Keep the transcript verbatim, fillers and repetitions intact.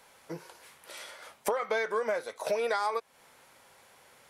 Front bedroom has a queen island.